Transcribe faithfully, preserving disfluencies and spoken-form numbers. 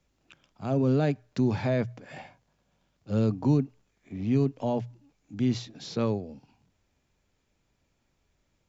I would like to have a good view of Bissau